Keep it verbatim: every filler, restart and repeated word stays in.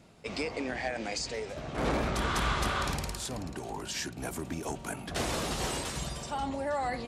They get in your head and they stay there. Some doors should never be opened. Tom, where are you?